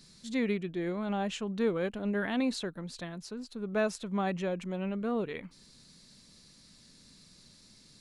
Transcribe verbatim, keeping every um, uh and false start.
duty to do, and I shall do it under any circumstances to the best of my judgment and ability.